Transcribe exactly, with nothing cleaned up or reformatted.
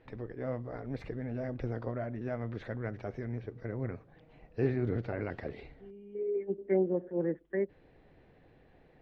Sí, porque yo al mes que viene ya empiezo a cobrar y ya me buscar una habitación y eso, pero bueno, es duro estar en la calle. Sí, tengo sobrepeso.